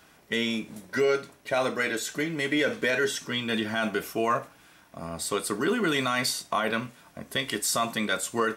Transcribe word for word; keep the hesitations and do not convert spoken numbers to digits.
a good calibrated screen, maybe a better screen than you had before. Uh, so it's a really, really nice item. I think it's something that's worth